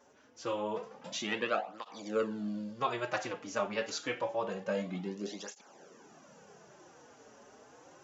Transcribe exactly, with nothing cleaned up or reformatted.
So she ended up not even not even touching the pizza. We had to scrape off all the entire ingredients. Then she just